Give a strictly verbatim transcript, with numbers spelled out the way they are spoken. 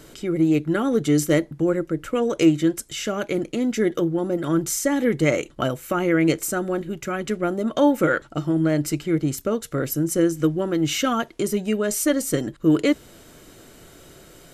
Security acknowledges that Border Patrol agents shot and injured a woman on Saturday while firing at someone who tried to run them over. A Homeland Security spokesperson says the woman shot is a U S citizen who, if